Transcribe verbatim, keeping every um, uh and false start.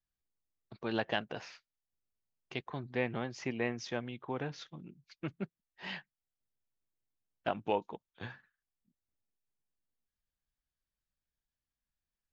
Pues la cantas. Que condeno en silencio a mi corazón. Tampoco.